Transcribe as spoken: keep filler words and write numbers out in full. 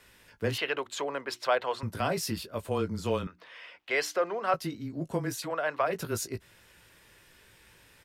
welche Reduktionen bis zweitausenddreißig erfolgen sollen. Gestern nun hat die E U-Kommission ein weiteres